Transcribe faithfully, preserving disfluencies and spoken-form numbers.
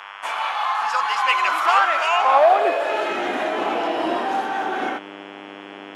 He's on, he's making a phone call.